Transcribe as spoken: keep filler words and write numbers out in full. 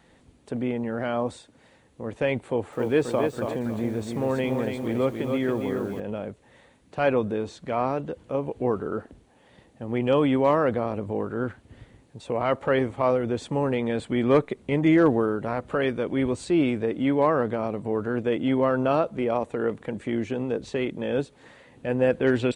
to be in your house. We're thankful for this, for this opportunity, opportunity this morning, this morning as we look as we into look your into word. Your and I've titled this, God of Order. And we know you are a God of order. And so I pray, Father, this morning as we look into your word, I pray that we will see that you are a God of order, that you are not the author of confusion that Satan is, and that there's a